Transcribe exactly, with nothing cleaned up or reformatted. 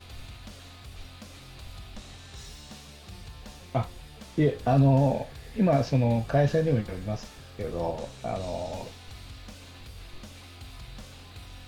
あ、いえ、あの、今、その会社にもよりますけど、あの、